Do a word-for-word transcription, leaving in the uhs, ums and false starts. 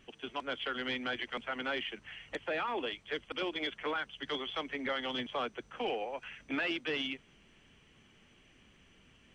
does not necessarily mean major contamination. If they are leaked, if the building has collapsed because of something going on inside the core, maybe